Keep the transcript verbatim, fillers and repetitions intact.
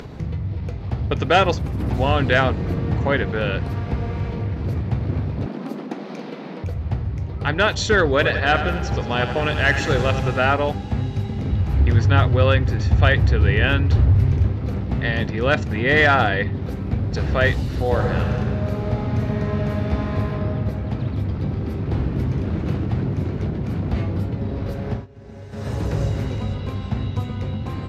But the battle's wound down quite a bit. I'm not sure when it happens, but my opponent actually left the battle. He was not willing to fight to the end, and he left the A I to fight for him.